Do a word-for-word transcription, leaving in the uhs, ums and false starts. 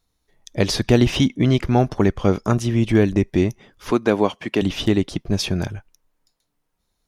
Elle se qualifie uniquement pour l'épreuve individuelle d'épée, faute d'avoir pu qualifier l'équipe nationale.